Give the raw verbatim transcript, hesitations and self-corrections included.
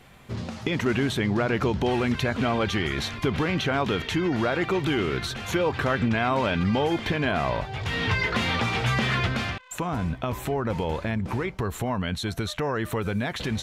Introducing Radical Bowling Technologies, the brainchild of two radical dudes, Phil Cardinal and Mo Pinnell. Fun, affordable, and great performance is the story for the next installment.